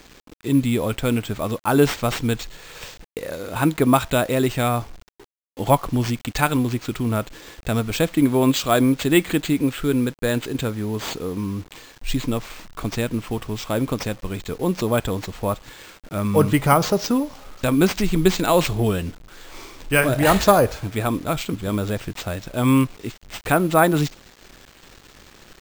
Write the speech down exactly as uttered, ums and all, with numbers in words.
Indie, Alternative, also alles, was mit äh, handgemachter, ehrlicher Rockmusik, Gitarrenmusik zu tun hat. Damit beschäftigen wir uns, schreiben C D-Kritiken, führen mit Bands Interviews, ähm, schießen auf Konzerten Fotos, schreiben Konzertberichte und so weiter und so fort. Ähm, und wie kam es dazu? Da müsste ich ein bisschen ausholen. Ja, Aber, wir haben Zeit. Wir haben, ach stimmt, wir haben ja sehr viel Zeit. Ähm, ich kann sein, dass ich